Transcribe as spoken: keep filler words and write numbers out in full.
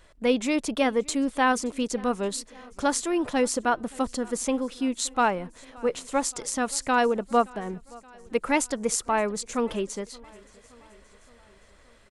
They drew together two thousand feet above us, clustering close about the foot of a single huge spire, which thrust itself skyward above them. The crest of this spire was truncated.